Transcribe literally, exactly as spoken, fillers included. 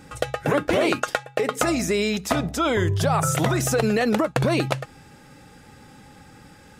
Repeat. It's easy to do. Just listen and repeat.